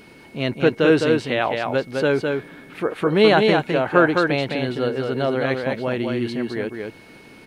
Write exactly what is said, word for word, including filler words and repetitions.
and put and those, put those in cows. cows. But, but so, so for, for, for me, me, I think, I think uh, herd expansion, expansion is, a, is another excellent, excellent way to use embryo. embryo.